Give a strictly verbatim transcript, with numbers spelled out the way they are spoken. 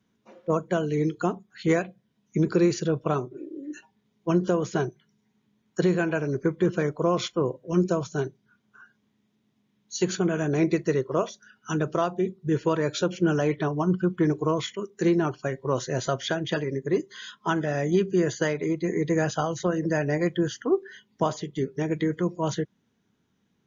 Total income here increased from one thousand three hundred fifty-five crores to one thousand six hundred ninety-three crores, and profit before exceptional item one hundred fifteen crores to three hundred five crores, a substantial increase. And uh, E P S side, it, it has also in the negatives to positive, negative to positive.